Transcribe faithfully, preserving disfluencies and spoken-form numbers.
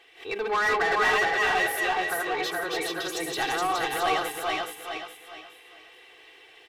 The more I read about it, I see that information just in general, it's like,